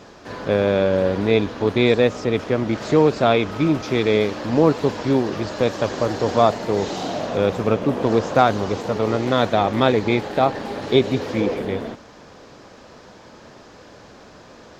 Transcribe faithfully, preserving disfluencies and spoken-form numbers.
eh, nel poter essere più ambiziosa e vincere molto più rispetto a quanto fatto eh, soprattutto quest'anno, che è stata un'annata maledetta e difficile.